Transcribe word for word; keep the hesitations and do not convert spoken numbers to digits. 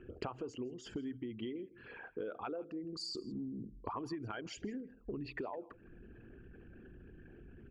toughes Los für die B G. Äh, allerdings äh, haben sie ein Heimspiel und ich glaube,